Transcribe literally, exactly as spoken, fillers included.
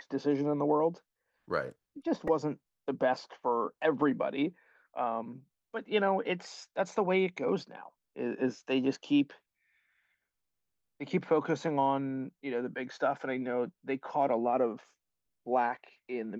decision in the world. Right. It just wasn't the best for everybody. Um, but, you know, it's that's the way it goes now, is, is they just keep they keep focusing on, you know, the big stuff. And I know they caught a lot of black in the